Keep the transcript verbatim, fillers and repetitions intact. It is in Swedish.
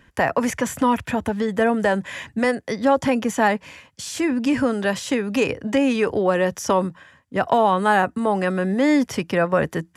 Och vi ska snart prata vidare om den. Men jag tänker så här, tjugo tjugo, det är ju året som jag anar att många med mig tycker har varit ett